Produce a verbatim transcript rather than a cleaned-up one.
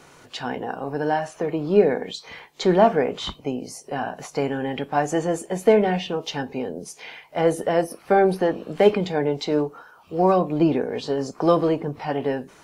China over the last thirty years to leverage these uh, state-owned enterprises as, as their national champions, as, as firms that they can turn into world leaders, as globally competitive